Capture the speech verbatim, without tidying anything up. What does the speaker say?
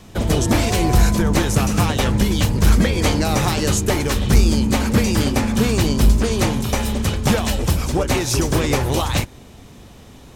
Meaning there is a higher being, meaning a higher state of being, meaning, meaning, meaning. Yo, what is your way of life?